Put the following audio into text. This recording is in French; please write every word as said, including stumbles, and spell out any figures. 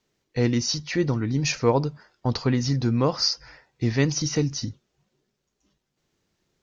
Elle est située dans le Limfjord, entre les îles de Mors et Ventisselti.